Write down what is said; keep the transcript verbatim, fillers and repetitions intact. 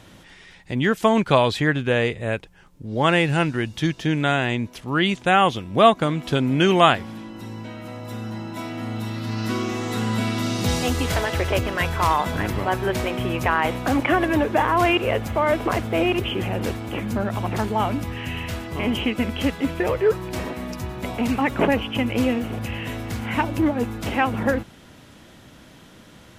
And your phone calls here today at one eight hundred two two nine three thousand. Welcome to New Life. Thank you so much for taking my call. I love listening to you guys. I'm kind of in a valley as far as my faith. She has a tumor on her lung, and she's in kidney failure. And my question is, how do I tell her?